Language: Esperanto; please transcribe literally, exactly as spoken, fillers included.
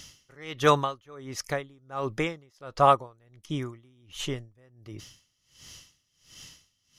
Reĝo malĝojis kaj li malbenis la tagon, en kiu li ŝin vendis.